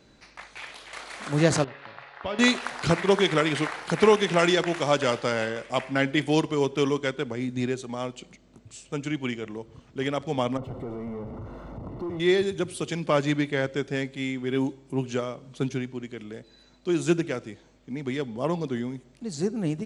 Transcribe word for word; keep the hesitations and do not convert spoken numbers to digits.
मुझे ऐसा लगता है। पाजी, खतरों के खिलाड़ी खतरों के खिलाड़ी आपको कहा जाता है, आप चौरानवे पे होते हो, लोग कहते हैं भाई धीरे से मार, सेंचुरी पूरी कर लो, लेकिन आपको मारना शक्य नहीं है। तो ये जब सचिन पाजी भी कहते थे कि मेरे रुक जा, सेंचुरी पूरी कर ले, तो ये जिद क्या थी? नहीं भैया मारूंगा तो यूं ही। जिद नहीं थी,